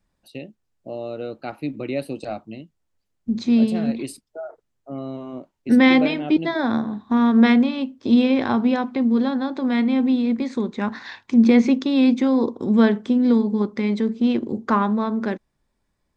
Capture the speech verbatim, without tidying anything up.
से। और काफी बढ़िया सोचा आपने। अच्छा, जी। इसका अ, इसके बारे मैंने में भी आपने। ना, हाँ मैंने ये अभी आपने बोला ना, तो मैंने अभी ये भी सोचा कि जैसे कि ये जो वर्किंग लोग होते हैं जो कि काम वाम करते